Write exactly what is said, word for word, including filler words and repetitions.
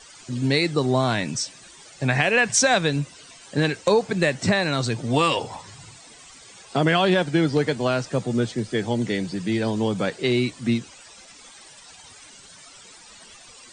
made the lines, and I had it at seven, and then it opened at ten, and I was like, whoa. I mean, all you have to do is look at the last couple of Michigan State home games. They beat Illinois by eight, beat